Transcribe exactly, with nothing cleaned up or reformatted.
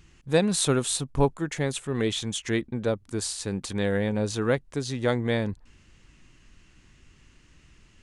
Then a sort of sepulchre transformation straightened up this centenarian as erect as a young man.